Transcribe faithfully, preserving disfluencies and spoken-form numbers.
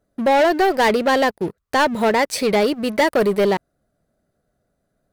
ବଳଦ ଗାଡ଼ିବାଲାକୁ ତା ଭଡ଼ା ଛିଡ଼ାଇ ବିଦା କରିଦେଲା ।